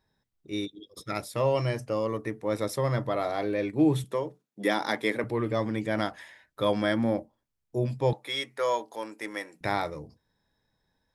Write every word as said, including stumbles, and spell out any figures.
y los sazones, todos los tipos de sazones para darle el gusto. Ya aquí en República Dominicana comemos un poquito condimentado.